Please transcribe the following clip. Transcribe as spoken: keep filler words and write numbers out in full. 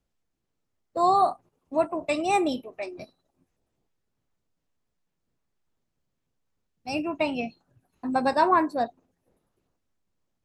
तो वो टूटेंगे या नहीं टूटेंगे? नहीं टूटेंगे। अब मैं बताऊं आंसर?